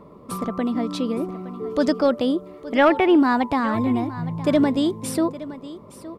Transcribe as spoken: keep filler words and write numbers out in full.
சிறப்பு நிகழ்ச்சியில் புதுக்கோட்டை ரோட்டரி மாவட்ட ஆளுநர் திருமதி சு